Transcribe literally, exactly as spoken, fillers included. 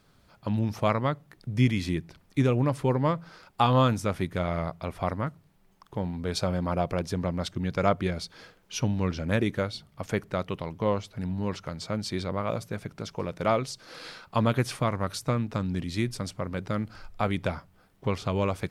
amb un fàrmac dirigit. I d'alguna forma, abans de ficar el fàrmac, com bé sabem ara, per exemple, amb les quimioteràpies, són molt genèriques, afecta a tot el cos, tenim molts cansancis, a vegades té efectes col·laterals. Amb aquests fàrmacs tan tan dirigits ens permeten evitar qualsevol efecte